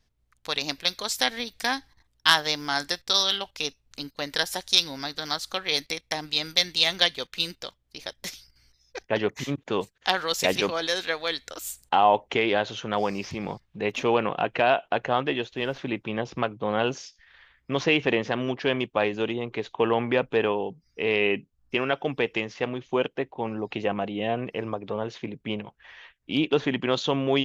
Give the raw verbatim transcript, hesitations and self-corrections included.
Por ejemplo, en Costa Rica, además de todo lo que encuentras aquí en un McDonald's corriente, también vendían gallo pinto, fíjate. Gallo pinto. Arroz y gallo... frijoles revueltos. Ah, ok, ah, eso suena buenísimo. De hecho, bueno, acá, acá donde yo estoy en las Filipinas, McDonald's no se diferencia mucho de mi país de origen, que es Colombia, pero eh, tiene una competencia muy fuerte con lo que llamarían el McDonald's filipino. Y los filipinos son muy